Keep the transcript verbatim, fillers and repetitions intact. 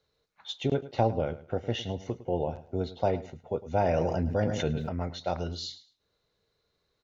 Stuart Talbot, professional footballer who has played for Port Vale and Brentford amongst others.